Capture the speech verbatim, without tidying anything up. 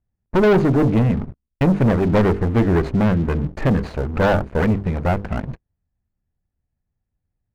Polo is a good game, infinitely better for vigorous men than tennis or golf or anything of that kind.